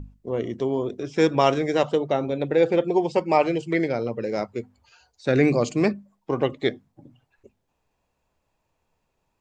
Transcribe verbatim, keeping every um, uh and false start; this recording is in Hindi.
वही तो, वो इससे मार्जिन के हिसाब से वो काम करना पड़ेगा, फिर अपने को वो सब मार्जिन उसमें ही निकालना पड़ेगा आपके सेलिंग कॉस्ट में, प्रोडक्ट के।